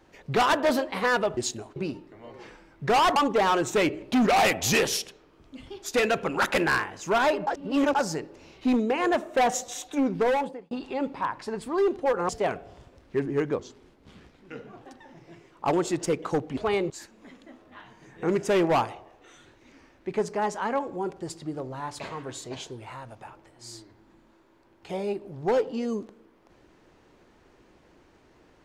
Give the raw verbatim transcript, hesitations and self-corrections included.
God doesn't have a no be. God come down and say, dude, I exist. Stand up and recognize, right? He doesn't. He manifests through those that he impacts. And it's really important to understand. Here, here it goes. I want you to take copious plans. Let me tell you why. Because, guys, I don't want this to be the last conversation we have about this. Okay? What you